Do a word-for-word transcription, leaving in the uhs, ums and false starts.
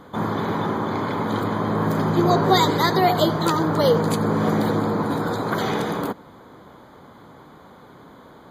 You will put another eight pound weight.